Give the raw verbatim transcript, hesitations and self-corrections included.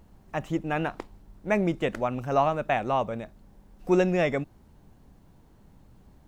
อาทิตย์นั้นอะแม่งมีเจ็ดวันมันทะเลาะกันไปแปดรอบไปเนี่ยกูละเหนื่อยกับ